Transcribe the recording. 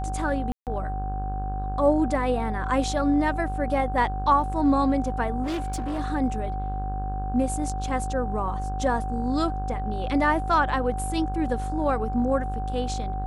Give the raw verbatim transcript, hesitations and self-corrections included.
to tell you before. Oh, Diana, I shall never forget that awful moment if I live to be a hundred. Missus Chester Ross just looked at me, and I thought I would sink through the floor with mortification.